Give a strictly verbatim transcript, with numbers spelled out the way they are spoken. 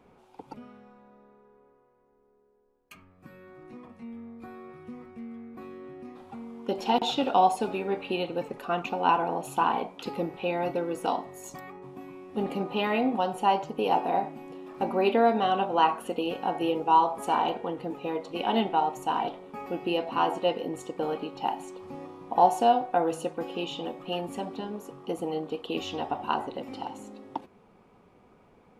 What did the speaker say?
The test should also be repeated with the contralateral side to compare the results. When comparing one side to the other, a greater amount of laxity of the involved side when compared to the uninvolved side would be a positive instability test. Also, a reciprocation of pain symptoms is an indication of a positive test.